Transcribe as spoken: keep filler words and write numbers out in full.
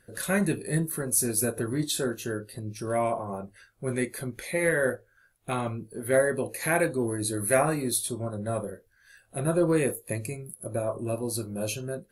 the kind of inferences that the researcher can draw on when they compare um, variable categories or values to one another. Another way of thinking about levels of measurement